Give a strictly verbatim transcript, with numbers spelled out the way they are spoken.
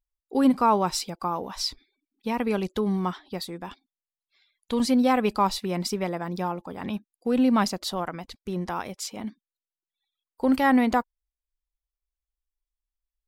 Uin kauas ja kauas. Järvi oli tumma ja syvä. Tunsin järvikasvien sivelevän jalkojani, kuin limaiset sormet pintaa etsien. Kun käännyin tak-